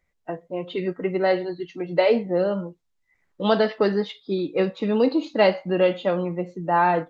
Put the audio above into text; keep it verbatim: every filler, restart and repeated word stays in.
Assim, eu tive o privilégio nos últimos dez anos. Uma das coisas que eu tive muito estresse durante a universidade,